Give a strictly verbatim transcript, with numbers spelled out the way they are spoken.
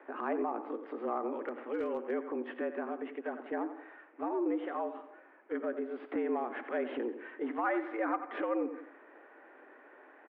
Heimat sozusagen oder frühere Wirkungsstätte, habe ich gedacht, ja, warum nicht auch über dieses Thema sprechen? Ich weiß, ihr habt schon